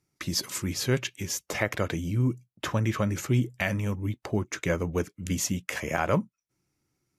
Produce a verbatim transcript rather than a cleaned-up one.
piece of research is Tech dot E U twenty twenty-three Annual Report together with V C Creado.